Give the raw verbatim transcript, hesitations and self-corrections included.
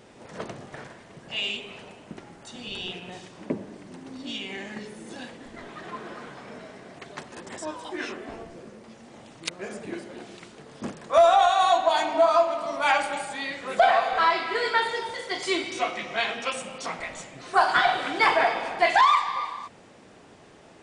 Eighteen years. Excuse me. Oh, I know that the last secret. Sir, I really must insist that you... Chuck it, man. Just chuck it. Well, I never...